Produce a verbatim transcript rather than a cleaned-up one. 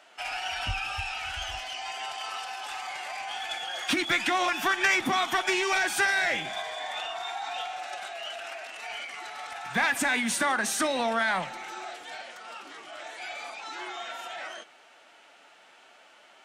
Keep it going for Napalm from the U S A! That's how you start a solo round.